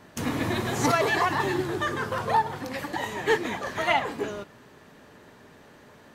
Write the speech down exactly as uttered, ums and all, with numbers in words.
สวัสดีท่าน